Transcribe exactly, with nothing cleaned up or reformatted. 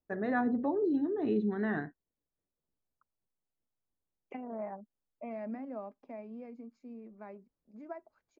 É melhor de bondinho mesmo, né? É, é melhor, porque aí a gente vai, a gente vai curtir